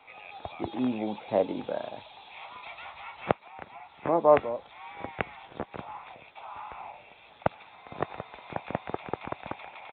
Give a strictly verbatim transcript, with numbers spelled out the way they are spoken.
The evil teddy bear. What have I got?